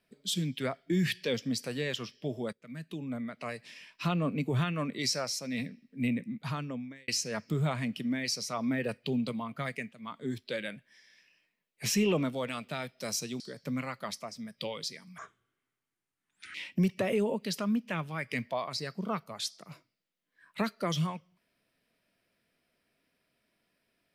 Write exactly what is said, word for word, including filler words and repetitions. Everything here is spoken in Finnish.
syntyä yhteys, mistä Jeesus puhuu, että me tunnemme, tai hän on, niin kuin hän on isässä, niin, niin hän on meissä ja Pyhä Henki meissä saa meidät tuntemaan kaiken tämän yhteyden. Ja silloin me voidaan täyttää se juttu, että me rakastaisimme toisiamme. Nimittäin ei ole oikeastaan mitään vaikeampaa asiaa kuin rakastaa. Rakkaushan on